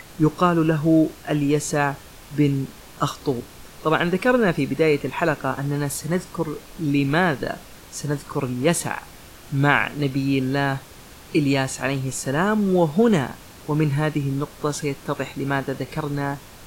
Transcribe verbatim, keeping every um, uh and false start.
يقال له اليسع بن أخطوب. طبعا ذكرنا في بداية الحلقة أننا سنذكر لماذا سنذكر اليسع مع نبي الله إلياس عليه السلام، وهنا ومن هذه النقطة سيتضح لماذا ذكرنا